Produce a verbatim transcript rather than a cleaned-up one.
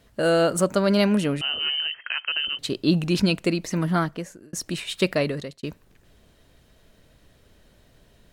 uh, za to oni nemůžou. Či i když některý psi možná taky spíš štěkají do řeči.